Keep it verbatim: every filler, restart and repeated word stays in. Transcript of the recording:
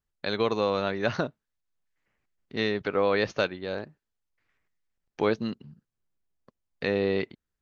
el gordo de Navidad. Eh, pero ya estaría, ¿eh? Pues, n- eh,